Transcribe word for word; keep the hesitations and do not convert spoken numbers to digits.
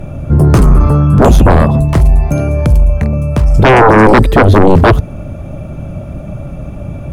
Bonsoir. Dans les lectures et libertés.